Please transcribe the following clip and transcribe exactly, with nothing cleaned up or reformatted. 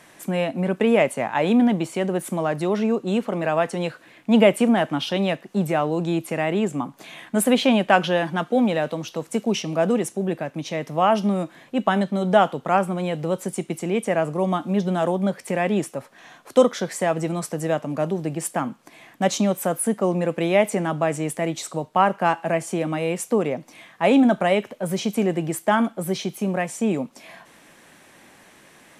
мероприятия, а именно беседовать с молодежью и формировать у них негативное отношение к идеологии терроризма. На совещании также напомнили о том, что в текущем году республика отмечает важную и памятную дату празднования двадцатипятилетия разгрома международных террористов, вторгшихся в девяносто девятом году в Дагестан. Начнется цикл мероприятий на базе исторического парка «Россия. Моя история», а именно проект «Защитили Дагестан. Защитим Россию».